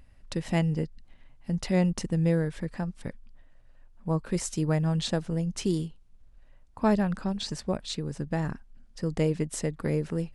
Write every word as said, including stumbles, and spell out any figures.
defended, and turned to the mirror for comfort, while Christy went on shoveling tea, quite unconscious what she was about, till David said gravely,